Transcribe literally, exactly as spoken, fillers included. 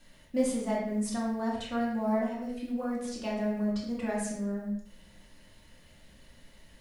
Missus Edmonstone left her and Laura to have a few words together and went to the dressing room.